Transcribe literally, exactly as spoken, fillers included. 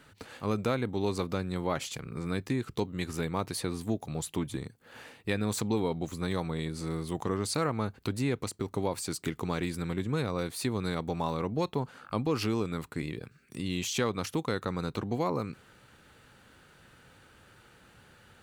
Але далі було завдання важче – знайти, хто б міг займатися звуком у студії. Я не особливо був знайомий з звукорежисерами, тоді я поспілкувався з кількома різними людьми, але всі вони або мали роботу, або жили не в Києві. І ще одна штука, яка мене турбувала –